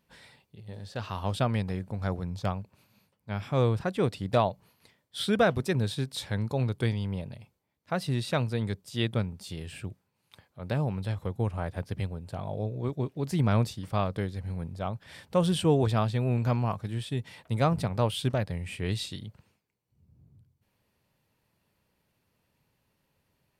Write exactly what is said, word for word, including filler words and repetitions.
也是好好上面的一个公开文章，然后他就有提到，失败不见得是成功的对立面诶，它其实象征一个阶段的结束。呃，待会我们再回过头来谈这篇文章哦。我我我我自己蛮有启发的，对于这篇文章，倒是说我想要先问问看 Mark， 就是你刚刚讲到失败等于学习，